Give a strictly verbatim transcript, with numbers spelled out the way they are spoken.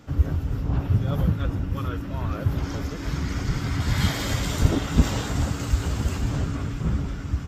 The other one, that's one oh five.